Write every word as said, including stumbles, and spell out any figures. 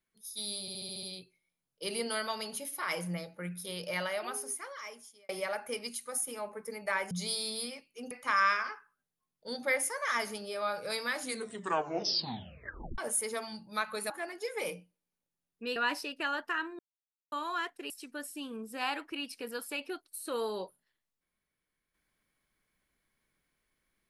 que ele normalmente faz, né? Porque ela é uma socialite. E ela teve, tipo assim, a oportunidade de interpretar um personagem. E eu, eu imagino que pra você seja uma coisa bacana de ver. Eu achei que ela tá muito boa atriz, tipo assim, zero críticas. Eu sei que eu sou